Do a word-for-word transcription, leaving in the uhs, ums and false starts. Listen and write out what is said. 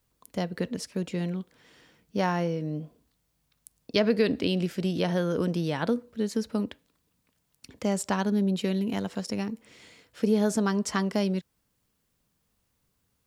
da jeg begyndte at skrive journal. Jeg, øh, jeg begyndte egentlig, fordi jeg havde ondt i hjertet på det tidspunkt, da jeg startede med min journaling allerførste gang. Fordi jeg havde så mange tanker i mit